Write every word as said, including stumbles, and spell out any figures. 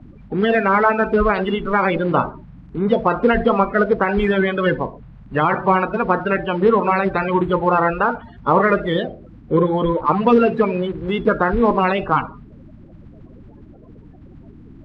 உண்மையில நாளாந்த தேவை அஞ்சு லிட்டராக இருந்தா இங்க பத்து லட்சம் மக்களுக்கு தண்ணி தேவை என்று வைப்போம். யாழ்ப்பாணத்துல பத்து லட்சம் பேர் ஒரு நாளைக்கு தண்ணி குடிக்க போறாரு என்றால் அவர்களுக்கு ஒரு ஒரு ஐம்பது லட்சம் லிட்டர் தண்ணி ஒரு நாளைக்கு காணும்.